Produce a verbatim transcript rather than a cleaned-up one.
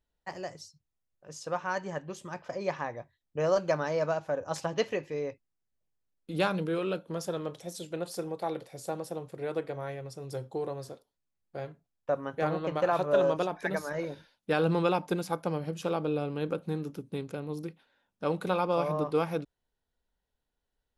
لا لا الس- السباحة عادي هتدوس معاك في أي حاجة. رياضات جماعية بقى فرق، أصل هتفرق في إيه؟ يعني بيقول لك مثلا ما بتحسش بنفس المتعة اللي بتحسها مثلا في الرياضة الجماعية مثلا زي الكورة مثلا، فاهم؟ طب ما أنت يعني أنا ممكن لما تلعب حتى لما آه، بلعب سباحة تنس، جماعية. يعني لما بلعب تنس حتى ما بحبش العب الا لما يبقى اتنين ضد اتنين، فاهم قصدي؟ لو ممكن العبها واحد ضد أه. واحد.